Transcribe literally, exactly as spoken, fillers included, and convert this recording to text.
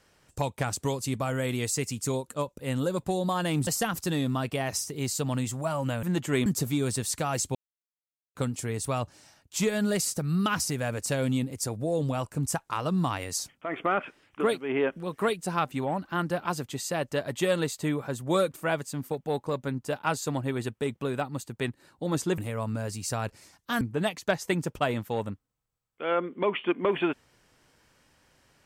Podcast brought to you by Radio City Talk up in Liverpool. My name's this afternoon. My guest is someone who's well known in the dream interviewers of Sky Sport country as well. Journalist, a massive Evertonian. It's a warm welcome to Alan Myers. Thanks, Matt. Good great to be here. Well, great to have you on. And uh, as I've just said, uh, a journalist who has worked for Everton Football Club, and uh, as someone who is a big blue, that must have been almost living here on Merseyside. And the next best thing to playing for them. Um, most of, most of the